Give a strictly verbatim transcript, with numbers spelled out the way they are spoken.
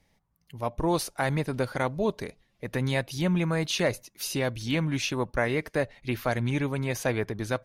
Вопрос о методах работы — это неотъемлемая часть всеобъемлющего проекта реформирования Совета Безопасности.